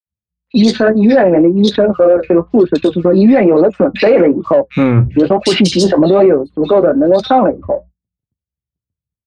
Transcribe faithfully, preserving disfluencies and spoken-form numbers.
医生医院里面的医生和这个护士，就是说医院有了准备了以后，嗯，比如说呼吸机什么都有足够的能够上了以后，